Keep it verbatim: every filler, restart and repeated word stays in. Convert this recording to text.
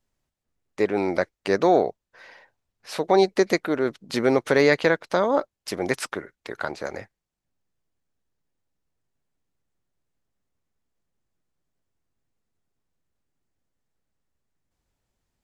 てるんだけど、そこに出てくる自分のプレイヤーキャラクターは自分で作るっていう感じだね。